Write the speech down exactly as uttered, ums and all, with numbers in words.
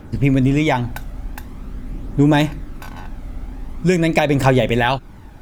จะพิมพ์วันนี้หรือยังรู้ไหมเรื่องนั้นกลายเป็นข่าวใหญ่ไปแล้ว